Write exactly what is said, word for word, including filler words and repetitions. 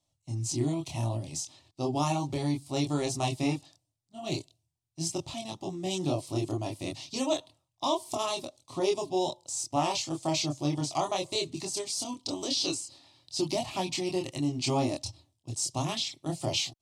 and zero calories. The wild berry flavor is my fave. No, wait. Is the pineapple mango flavor my fave? You know what? All five craveable Splash Refresher flavors are my fave because they're so delicious. So get hydrated and enjoy it with Splash Refresher.